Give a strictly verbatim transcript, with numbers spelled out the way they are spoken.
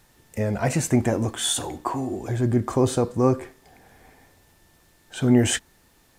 And I just think that looks so cool. There's a good close-up look. So when you're